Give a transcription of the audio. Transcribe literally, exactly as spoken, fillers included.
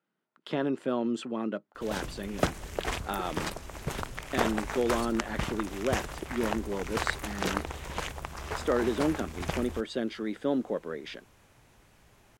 Cannon Films wound up collapsing, and, um, and Golan actually left Yorn Globus and started his own company, twenty-first Century Film Corporation.